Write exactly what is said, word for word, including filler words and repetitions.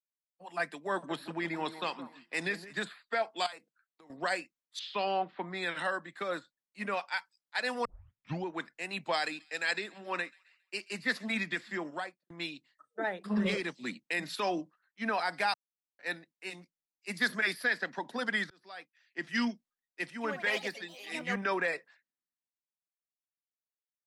I would like to work with Saweetie on something. And this just felt like the right song for me and her because, you know, I, I didn't want to do it with anybody, and I didn't want to, it, it just needed to feel right to me right. creatively. And so, you know, I got, and and it just made sense. And Proclivities is like, if you, if you in Vegas and, and you know that